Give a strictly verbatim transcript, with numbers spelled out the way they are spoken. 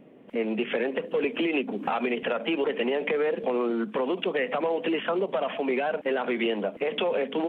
en diferentes policlínicos administrativos que tenían que ver con el producto que estaban utilizando para fumigar en las viviendas. Esto estuvo